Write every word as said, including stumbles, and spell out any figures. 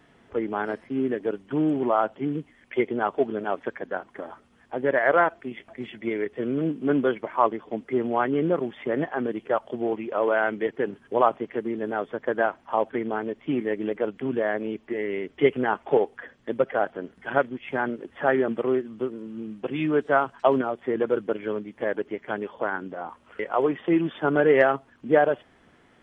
پەیمانەتی لەگەر دوو وڵاتی پێک ناکۆک لە ناوچەکەدا بکە. ئەگەر عێراقیش پیش بێوێتن من من بەش بە حاڵی خۆم پێم وانیە نە رووسیا نە ئەمریکا قوبوڵی ئەوەیان بێتن وڵاتێکە بێ لە ناوچەکەدا هاوپەیمانەتی لەگەر دوو لایانی پێک ناکۆک بکاتن کە هەردووچیان چاویان بڕیوەتە ئەو ناوچەیە لەبەر بەرژەوەندی تایبەتیەکانی خۆیاندا. ئەوەی سەیر و سەمەرەیە دیارە